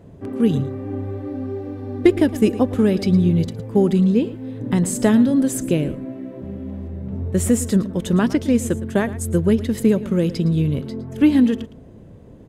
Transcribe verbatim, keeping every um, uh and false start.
Green. Pick up the operating unit accordingly and stand on the scale. The system automatically subtracts the weight of the operating unit, three hundred